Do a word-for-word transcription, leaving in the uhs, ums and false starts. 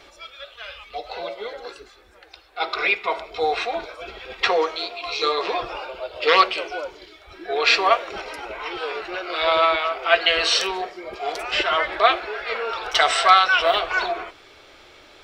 Mukunyu, Agrippa Mpofu, Tony Njovu, George Oshwa, uh, Anesu Shamba, Tafadra